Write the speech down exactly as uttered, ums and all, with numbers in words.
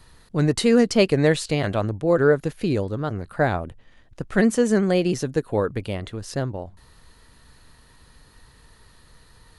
When the two had taken their stand on the border of the field among the crowd, the princes and ladies of the court began to assemble.